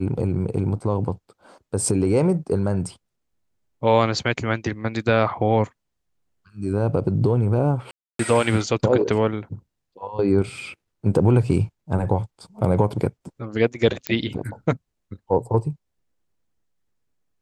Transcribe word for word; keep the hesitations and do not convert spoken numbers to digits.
الم- الم- المتلخبط. بس اللي جامد المندي. اه انا سمعت المندي، المندي ده حوار. المندي ده بقى بالضاني بقى. ضاني بالظبط كنت طاير بقول. طاير. انت بقول لك ايه، انا جعت. انا جعت بجد. بجد جريت ريقي. فاضي.